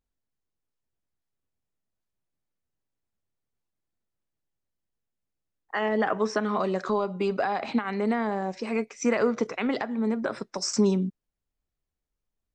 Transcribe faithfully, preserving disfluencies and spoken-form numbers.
آه لا، بص انا هقول لك. هو بيبقى احنا عندنا في حاجات كتيره قوي بتتعمل قبل ما نبدا في التصميم.